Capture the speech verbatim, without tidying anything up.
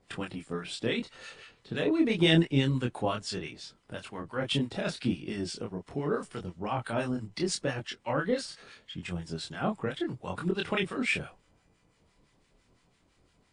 twenty-first state. Today we begin in the Quad Cities. That's where Gretchen Teske is a reporter for the Rock Island Dispatch-Argus. She joins us now. Gretchen, welcome to the twenty-first show.